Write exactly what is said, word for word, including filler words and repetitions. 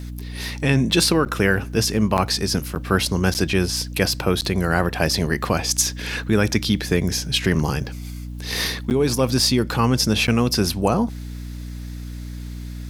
And just so we're clear, this inbox isn't for personal messages, guest posting, or advertising requests. We like to keep things streamlined. We always love to see your comments in the show notes as well.